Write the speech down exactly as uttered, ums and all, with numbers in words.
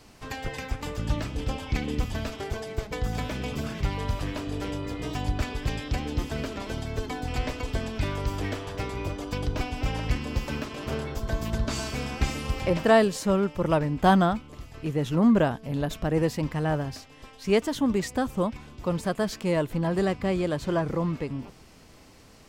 Entra el sol por la ventana y deslumbra en las paredes encaladas. Si echas un vistazo, constatas que al final de la calle las olas rompen